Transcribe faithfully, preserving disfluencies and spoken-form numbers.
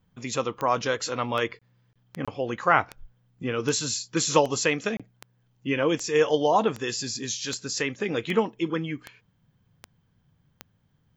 these other projects, and I'm like, you know, holy crap, you know, this is this is all the same thing. You know, it's a lot of this is is just the same thing. Like, you don't when you